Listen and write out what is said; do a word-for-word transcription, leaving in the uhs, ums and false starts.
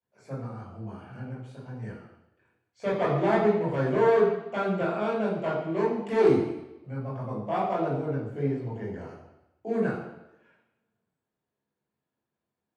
sa mga humahanap sa Kanya. Sa paglapit mo kay Lord, tandaan ang tatlong K na makapagpapalago ng faith mo kay God. Una,